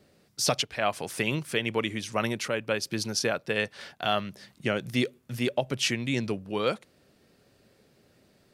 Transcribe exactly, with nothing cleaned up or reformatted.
such a powerful thing for anybody who's running a trade-based business out there. Um, you know, the the opportunity and the work